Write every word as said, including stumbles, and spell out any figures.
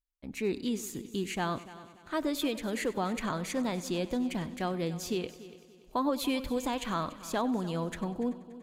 本质一死一伤。哈德逊城市广场圣诞节灯展招人气，皇后区屠宰场小母牛成功